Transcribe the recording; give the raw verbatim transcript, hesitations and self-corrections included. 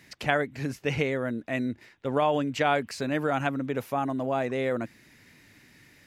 characters there and, and the rolling jokes and everyone having a bit of fun on the way there and a